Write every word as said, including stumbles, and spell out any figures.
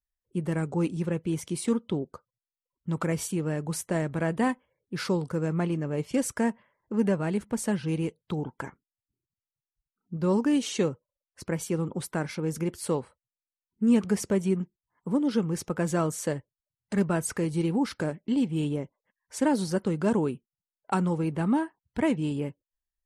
и дорогой европейский сюртук, но красивая густая борода и шелковая малиновая феска выдавали в пассажире турка. «Долго еще?» — спросил он у старшего из гребцов. «Нет, господин, вон уже мыс показался. Рыбацкая деревушка левее, сразу за той горой, а новые дома правее.